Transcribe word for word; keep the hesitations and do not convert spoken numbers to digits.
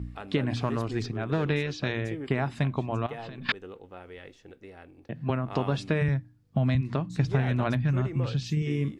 quiénes son los diseñadores, eh, qué hacen, cómo lo hacen. Eh, bueno, todo este momento que está viviendo Valencia, no, no sé si